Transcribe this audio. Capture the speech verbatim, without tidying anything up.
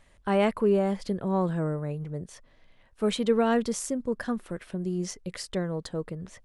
I acquiesced in all her arrangements, for she derived a simple comfort from these external tokens.